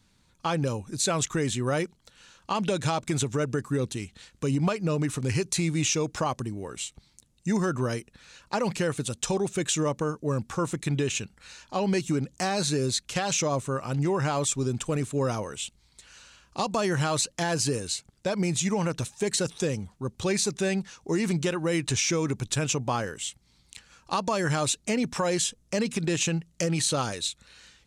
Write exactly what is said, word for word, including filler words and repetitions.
I know, it sounds crazy, right? I'm Doug Hopkins of Red Brick Realty, but you might know me from the hit T V show Property Wars. You heard right. I don't care if it's a total fixer-upper or in perfect condition. I will make you an as-is cash offer on your house within twenty-four hours. I'll buy your house as is. That means you don't have to fix a thing, replace a thing, or even get it ready to show to potential buyers. I'll buy your house any price, any condition, any size.